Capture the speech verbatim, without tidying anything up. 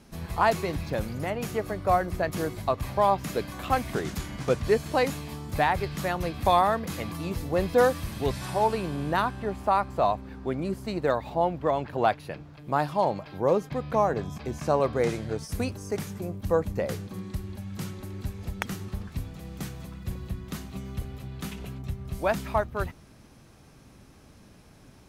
I've been to many different garden centers across the country, but this place, Baggett's Family Farm in East Windsor, will totally knock your socks off when you see their homegrown collection. My home, Rosebrook Gardens, is celebrating her sweet sixteenth birthday. West Hartford